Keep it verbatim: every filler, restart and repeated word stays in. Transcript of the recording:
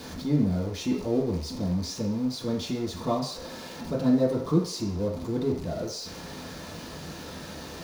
You know, she always blames things when she is cross, but I never could see what good it does.